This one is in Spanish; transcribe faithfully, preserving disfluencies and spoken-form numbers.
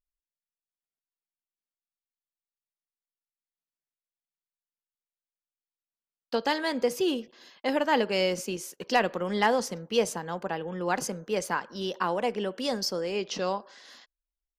Totalmente, sí, es verdad lo que decís. Claro, por un lado se empieza, ¿no? Por algún lugar se empieza. Y ahora que lo pienso, de hecho,